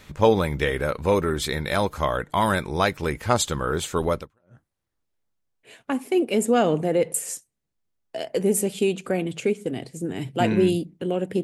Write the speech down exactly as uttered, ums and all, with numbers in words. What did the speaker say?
polling data, voters in Elkhart aren't likely customers for what the... I think as well that it's, uh, there's a huge grain of truth in it, isn't there? Like mm. we, a lot of people